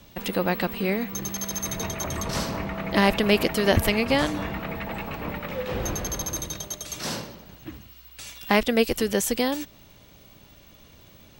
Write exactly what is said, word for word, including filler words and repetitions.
I have to go back up here. I have to make it through that thing again. I have to make it through this again.